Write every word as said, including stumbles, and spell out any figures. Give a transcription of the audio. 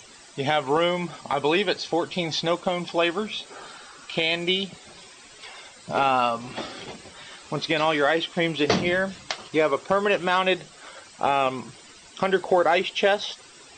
You have room, I believe it's fourteen snow cone flavors, candy. Um, once again, all your ice creams in here. You have a permanent mounted um, one hundred quart ice chest.